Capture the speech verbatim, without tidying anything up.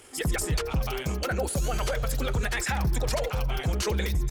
Yes, yes, yeah. When I know someone, I'm quite particular, gonna ask how to control. Controlling it.